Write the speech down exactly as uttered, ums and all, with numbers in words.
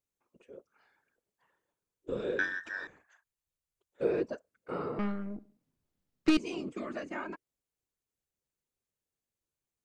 就对对的，嗯，毕竟就是在加拿大。